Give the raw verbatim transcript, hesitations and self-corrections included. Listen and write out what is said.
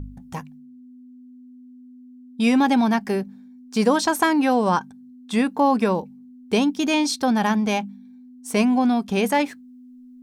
た。言うまでもなく、自動車産業は重工業、電気電子と並んで戦後の経済復